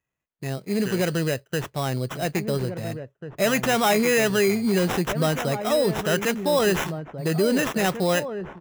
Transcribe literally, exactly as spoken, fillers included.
Now, even True. if we gotta bring back Chris Pine, which I think those are dead. Every time I hear every, you know, six months, like, oh, Star Trek four is, they're doing this now for it.